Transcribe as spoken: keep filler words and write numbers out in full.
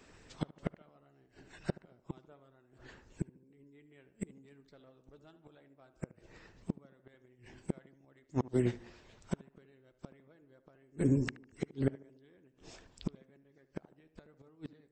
ફટાવાળાને વાંધાવાળાને engineer engine ચલાવતો બધાને બોલાવીને વાત કરે, ઉભા રહે બે મિનિટ, ગાડી મોડી મૂકીને. અને કોઈ વેપારી હોય ને, વેપારી વેગન જોઈએ ને તો વેગનને કંઈક આજે તારે ભરવું છે